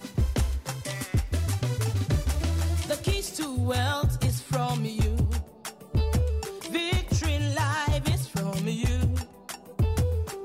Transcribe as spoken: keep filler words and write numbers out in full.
The keys to wealth is from you. Victory in life is from you.